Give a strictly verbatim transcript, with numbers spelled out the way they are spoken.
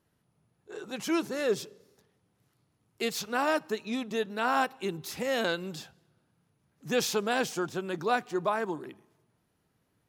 The truth is, it's not that you did not intend this semester to neglect your Bible reading.